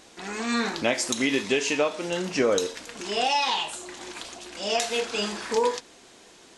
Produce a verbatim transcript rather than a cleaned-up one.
Mm. Next will be to dish it up and enjoy it. Yes, everything cooked.